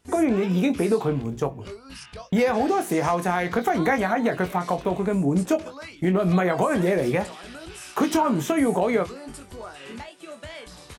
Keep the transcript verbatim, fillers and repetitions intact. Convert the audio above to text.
嗰樣嘢已經俾到佢滿足。而係好多時候就係佢忽然間有一日佢發覺到佢嘅滿足原來唔係由嗰樣嘢嚟嘅，佢再唔需要嗰樣。